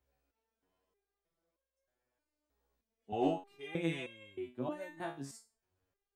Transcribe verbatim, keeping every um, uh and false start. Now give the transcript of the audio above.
Okay, go ahead and have a